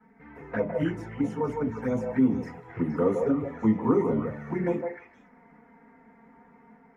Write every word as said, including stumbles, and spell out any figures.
At Pete's, we source the best beans. We roast them, we brew them, we make